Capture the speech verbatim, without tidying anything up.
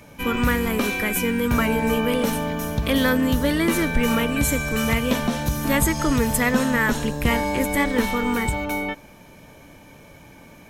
forma la educación en varios niveles. En los niveles de primaria y secundaria ya se comenzaron a aplicar estas reformas